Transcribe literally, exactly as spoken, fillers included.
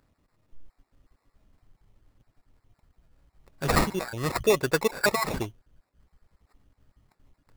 Афина, ну что, ты такой хороший.